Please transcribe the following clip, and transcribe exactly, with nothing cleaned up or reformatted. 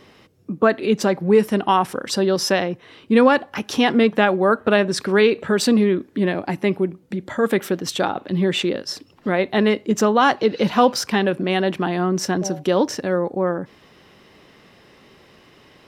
but it's like with an offer. So you'll say, you know what, I can't make that work, but I have this great person who, you know, I think would be perfect for this job. And here she is, right? And it, it's a lot, it, it helps kind of manage my own sense yeah. of guilt or, or